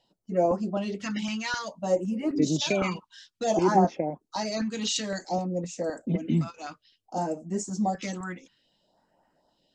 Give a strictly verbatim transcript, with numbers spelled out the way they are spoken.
you know, he wanted to come hang out, but he didn't, didn't show. show. But didn't I, show. I am going to share. I am going to share one photo of this is Mark Edward.